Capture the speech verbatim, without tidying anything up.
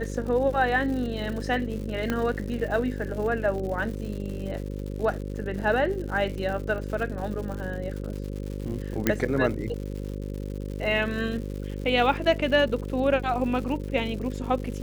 بس هو يعني مسلي، يعني لان هو كبير قوي، فاللي هو لو عندي وقت بالهبل عادي هفضل اتفرج من عمره ما هيخلص. وبيتكلم عن ايه؟ أم هي واحدة كده دكتورة، هما جروب يعني جروب صحاب كتير